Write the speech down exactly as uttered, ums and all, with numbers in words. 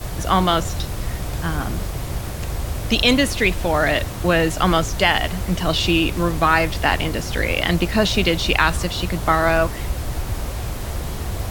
It's almost, um, the industry for it was almost dead until she revived that industry. And because she did, she asked if she could borrow